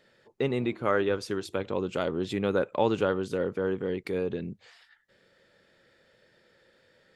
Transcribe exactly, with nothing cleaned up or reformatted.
in IndyCar, you obviously respect all the drivers. You know that all the drivers there are very, very good. And